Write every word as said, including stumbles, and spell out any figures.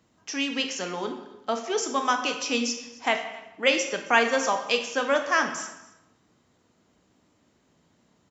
three weeks alone, a few supermarket chains have raised the prices of eggs several times.